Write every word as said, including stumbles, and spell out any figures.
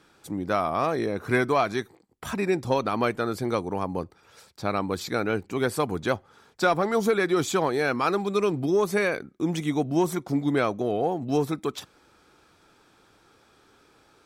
예, 그래도 아직 팔 일은 더 남아있다는 생각으로 한번 잘 한번 시간을 쪼개 써보죠. 자, 박명수의 라디오쇼. 예, 많은 분들은 무엇에 움직이고 무엇을 궁금해하고 무엇을 또 참...